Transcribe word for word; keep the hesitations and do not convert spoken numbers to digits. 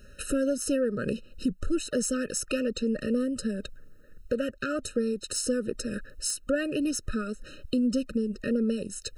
For the ceremony, he pushed aside a skeleton and entered. But that outraged servitor sprang in his path, indignant and amazed.